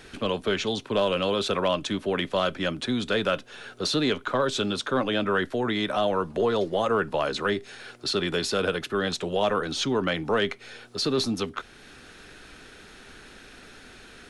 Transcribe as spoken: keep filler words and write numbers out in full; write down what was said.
Officials put out a notice at around two forty-five p m Tuesday that the city of Carson is currently under a forty-eight hour boil water advisory. The city, they said, had experienced a water and sewer main break. The citizens of